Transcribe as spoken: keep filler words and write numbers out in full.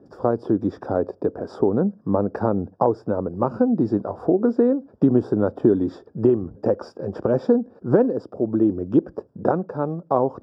Freizügigkeit der Personen. Man kann Ausnahmen machen, die sind auch vorgesehen. Die müssen natürlich dem Text entsprechen. Wenn es Probleme gibt, dann kann auch